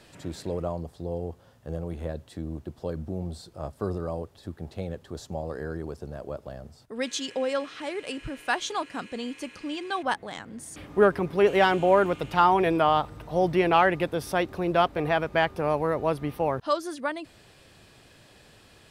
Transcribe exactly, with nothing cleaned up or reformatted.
to slow down the flow, and then we had to deploy booms uh, further out to contain it to a smaller area within that wetlands. Ritchie Oil hired a professional company to clean the wetlands. We were completely on board with the town and the whole D N R to get this site cleaned up and have it back to where it was before. Hoses running